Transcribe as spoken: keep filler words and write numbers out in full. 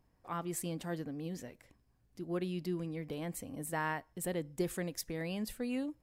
obviously in charge of the music. Do, what do you do when you're dancing? Is that is that a different experience for you?